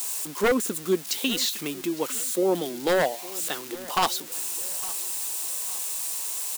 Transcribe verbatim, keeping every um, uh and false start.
The growth of good taste may do what formal law found impossible.